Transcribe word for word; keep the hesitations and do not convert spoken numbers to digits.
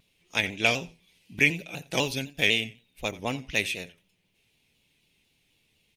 and love bring a thousand pain for one pleasure.